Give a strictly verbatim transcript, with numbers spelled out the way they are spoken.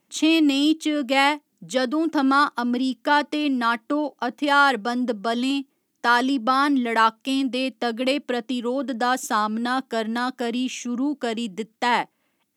छेनेई च गै जदूं थमां अमरीका ते नाटो हथ्यारबंद बलें तालिबान लड़ाकें दे तगड़े प्रतिरोध दा सामना करना करी शुरू करी दित्ता ऐ।